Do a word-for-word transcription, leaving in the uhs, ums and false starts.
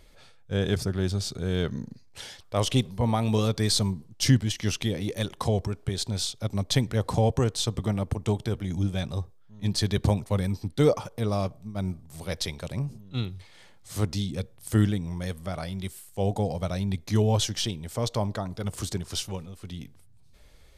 øh, efter Glazers. Øh. Der er jo sket på mange måder det, som typisk jo sker i alt corporate business, at når ting bliver corporate, så begynder produktet at blive udvandet, mm. indtil det punkt, hvor det enten dør, eller man retænker det, ikke? Mm. Fordi at følingen med, hvad der egentlig foregår, og hvad der egentlig gjorde succesen i første omgang, den er fuldstændig forsvundet, fordi